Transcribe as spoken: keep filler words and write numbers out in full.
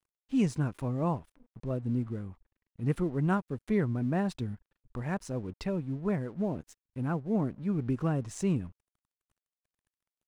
"He is not far off," replied the negro, "and if it were not for fear of my master, perhaps I would tell you where at once, and I warrant you would be glad to see him."